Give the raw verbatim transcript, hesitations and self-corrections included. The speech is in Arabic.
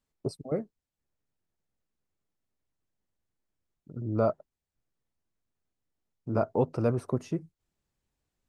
اسمه ايه؟ لا. لا، قط لابس كوتشي.